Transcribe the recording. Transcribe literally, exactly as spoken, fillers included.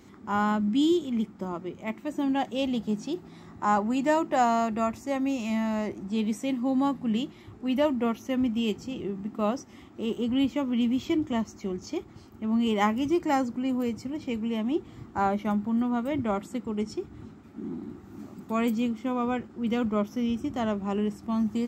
B লিখতে হবে। At first আমরা এ লিখেছি, উইদাউট ডটসে আমি যে রিসেন্ট হোমওয়ার্কগুলি উইদাউট ডটসে আমি দিয়েছি, বিকজ এগুলি সব রিভিশন ক্লাস চলছে এবং এর আগে যে ক্লাসগুলি হয়েছিল সেগুলি আমি সম্পূর্ণভাবে ডটসে করেছি। পরে যেসব আবার উইদাউট ডটসে দিয়েছি তারা ভালো রেসপন্স দিয়ে